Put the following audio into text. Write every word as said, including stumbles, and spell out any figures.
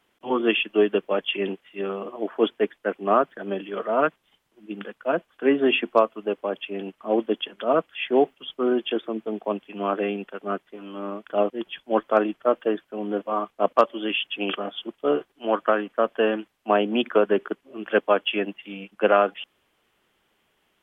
douăzeci și doi de pacienți au fost externați, ameliorați, vindecați, treizeci și patru de pacienți au decedat și optsprezece sunt în continuare internați în spital. Deci mortalitatea este undeva la patruzeci și cinci la sută, mortalitate mai mică decât între pacienții gravi.